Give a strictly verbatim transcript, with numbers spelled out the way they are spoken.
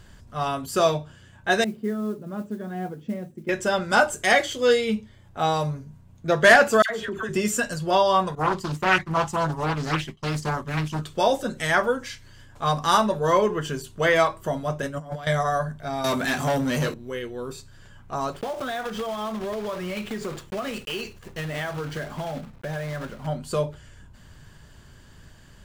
Um, so I think here the Mets are going to have a chance to get to them. Mets actually, um, their bats are actually pretty decent as well on the road. So the fact the Mets are on the road is actually placed our games. They're twelfth in average um, on the road, which is way up from what they normally are. Um, at home, they hit way worse. Uh, twelfth in average though on the road, while the Yankees are twenty-eighth in average at home, batting average at home. So